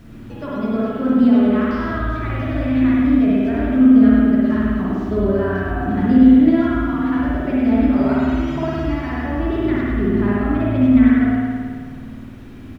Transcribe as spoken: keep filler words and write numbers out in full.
จบในตัวตัวเดียวนะใช้เลยนะคะนี่เดี๋ยวจะให้ดูเนื้อผลิตภัณฑ์ของโซลานะคะนี่เนื้อของนะคะก็จะเป็นเนื้อที่แบบว่าข้นนะคะก็ไม่ได้หนักผิวค่ะก็ไม่ได้เป็นน้ำ